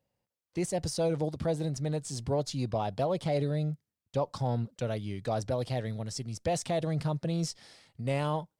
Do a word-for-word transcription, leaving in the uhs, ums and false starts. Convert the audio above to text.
This episode of All the President's Minutes is brought to you by bella catering dot com dot a u. Guys, Bella Catering, one of Sydney's best catering companies, now